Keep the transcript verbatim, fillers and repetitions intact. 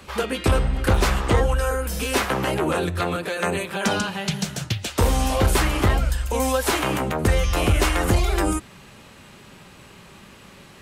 तभी क्लब का owner gate में वेलकम करने खड़ा है। उर्वशी है उर्वशी, take it easy।